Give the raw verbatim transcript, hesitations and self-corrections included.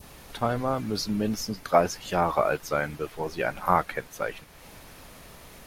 Oldtimer müssen mindestens dreißig Jahre alt sein, bevor sie ein H kennzeichnen.